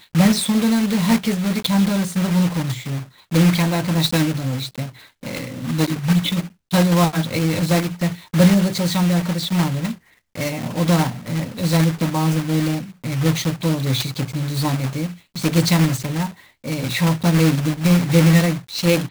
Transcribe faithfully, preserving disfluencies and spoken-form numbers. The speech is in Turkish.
Ben son dönemde herkes böyle kendi arasında bunu konuşuyor. Benim kendi arkadaşlarımda da var işte. Ee, böyle birçok tabii var. Ee, özellikle Barina'da çalışan bir arkadaşım var benim. Ee, o da e, özellikle bazı böyle e, workshoplar oluyor şirketinin düzenlediği. İşte geçen mesela e, şaraplarla ilgili bir webinara şeye